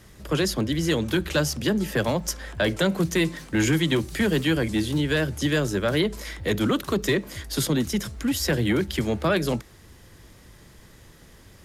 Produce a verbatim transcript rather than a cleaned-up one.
Les projets sont divisés en deux classes bien différentes, avec d'un côté le jeu vidéo pur et dur avec des univers divers et variés, et de l'autre côté, ce sont des titres plus sérieux qui vont par exemple